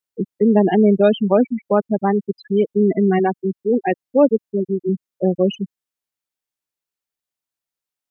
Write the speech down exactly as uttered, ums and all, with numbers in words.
Ich bin dann an den Deutschen Rollstuhlsportverband getreten in meiner Funktion als Vorsitzende des äh, Rollstuhl